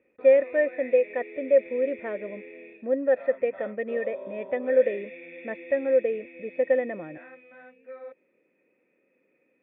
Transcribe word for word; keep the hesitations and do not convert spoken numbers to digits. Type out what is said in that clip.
ചെയർപേഴ്സന്റെ കത്തിന്റെ ഭൂരിഭാഗവും മുൻവർഷത്തെ കമ്പനിയുടെ നേട്ടങ്ങളുടെയും നഷ്ടങ്ങളുടെയും വിശകലനമാണ്.